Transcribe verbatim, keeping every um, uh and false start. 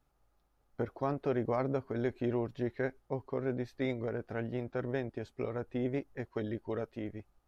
Per quanto riguarda quelle chirurgiche, occorre distinguere tra gli interventi esplorativi e quelli curativi.